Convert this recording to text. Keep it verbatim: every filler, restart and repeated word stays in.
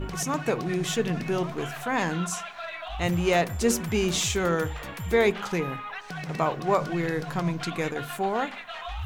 It's not that we shouldn't build with friends, and yet just be sure, very clear about what we're coming together for